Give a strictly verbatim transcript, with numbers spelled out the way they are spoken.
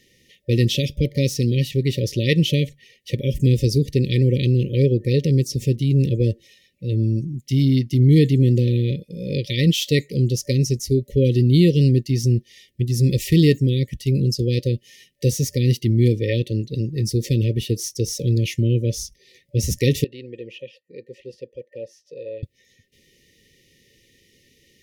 Weil den Schach-Podcast, den mache ich wirklich aus Leidenschaft. Ich habe auch mal versucht, den ein oder anderen Euro Geld damit zu verdienen, aber ähm, die, die Mühe, die man da äh, reinsteckt, um das Ganze zu koordinieren mit diesen, mit diesem Affiliate-Marketing und so weiter, das ist gar nicht die Mühe wert. Und, und insofern habe ich jetzt das Engagement, was, was das Geldverdienen mit dem Schachgeflüster-Podcast äh,